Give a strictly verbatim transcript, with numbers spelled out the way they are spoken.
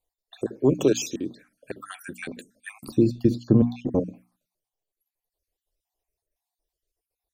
Der Unterschied der Konsequenz nennt sich Diskriminierung.